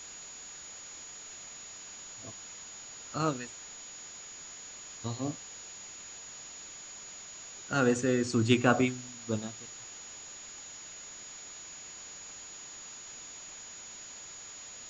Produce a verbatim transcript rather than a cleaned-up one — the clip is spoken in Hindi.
हाँ वैसे हाँ हाँ हाँ, वैसे सूजी का भी बनाते हैं।